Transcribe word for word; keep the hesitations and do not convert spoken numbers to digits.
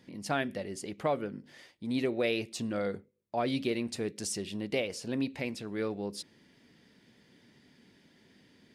in time, that is a problem. You need a way to know, are you getting to a decision a day? So let me paint a real world.